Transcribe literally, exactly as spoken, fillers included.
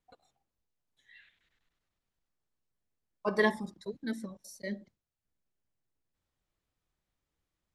Ho della fortuna forse.